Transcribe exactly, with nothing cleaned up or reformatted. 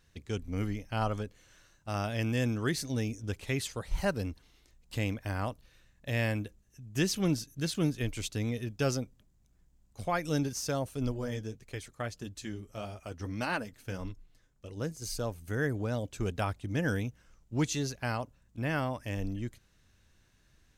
a good movie out of it. Uh, and then recently, The Case for Heaven came out, and this one's this one's interesting. It doesn't quite lend itself in the way that The Case for Christ did to uh, a dramatic film, but it lends itself very well to a documentary, which is out now, and you can